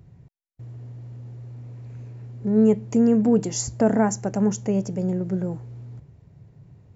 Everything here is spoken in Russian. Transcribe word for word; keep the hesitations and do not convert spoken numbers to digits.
нет ты не будешь сто раз потому что я тебя не люблю